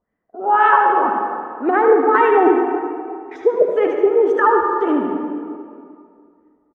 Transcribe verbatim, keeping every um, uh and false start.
Oh, meine Beine! Scheiße, ich kann nicht aufstehen!